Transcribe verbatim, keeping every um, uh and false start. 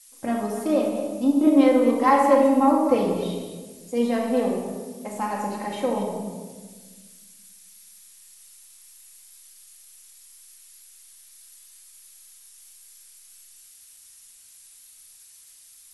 Para você, em primeiro lugar, seria o Maltês. Você já viu essa raça de cachorro?